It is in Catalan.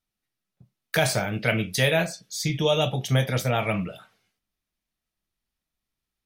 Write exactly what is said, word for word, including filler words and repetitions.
Casa entre mitgeres situada a pocs metres de la Rambla.